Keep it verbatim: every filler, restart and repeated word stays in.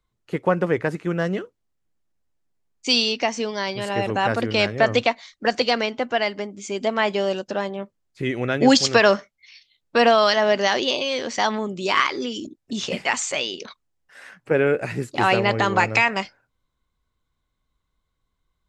¿Qué cuánto fue? ¿Casi que un año? Sí, casi un año, Pues la que fue verdad, casi un porque año. práctica, prácticamente para el veintiséis de mayo del otro año. Sí, un año, Uy, un- pero, pero la verdad bien, o sea, mundial y, y G T A seis, pero ay, es que la está vaina muy tan bueno. bacana.